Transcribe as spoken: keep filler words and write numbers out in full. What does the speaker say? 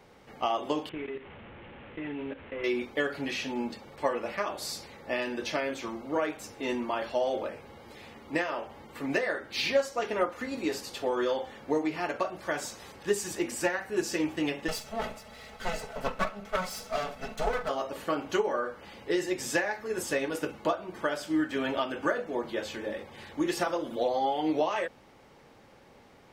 uh, located in a air-conditioned part of the house, and the chimes are right in my hallway. Now, from there, just like in our previous tutorial where we had a button press, this is exactly the same thing at this point, because the button press of the doorbell at the front door is exactly the same as the button press we were doing on the breadboard yesterday. We just have a long wire